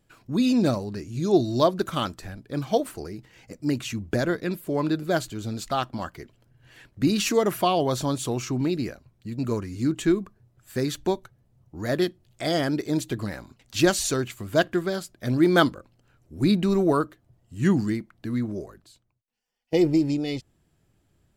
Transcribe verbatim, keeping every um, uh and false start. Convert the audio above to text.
We know that you'll love the content, and hopefully it makes you better informed investors in the stock market. Be sure to follow us on social media. You can go to YouTube, Facebook, Reddit, and Instagram. Just search for VectorVest, and remember, we do the work, you reap the rewards. Hey, V V Nation.